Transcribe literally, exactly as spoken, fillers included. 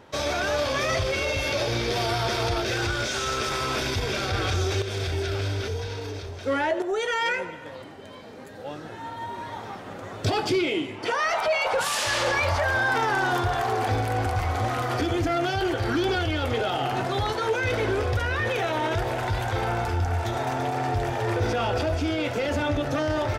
Grand winner! 터키! 터키! Congratulations! 금상은 루마니아입니다. Gold award 루마니아. 자, 터키 대상부터